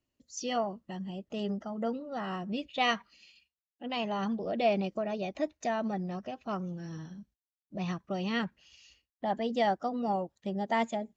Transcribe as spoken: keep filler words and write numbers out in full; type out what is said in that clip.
Option, bạn hãy tìm câu đúng và viết ra. Cái này là hôm bữa đề này cô đã giải thích cho mình ở cái phần bài học rồi ha. Rồi bây giờ câu một thì người ta sẽ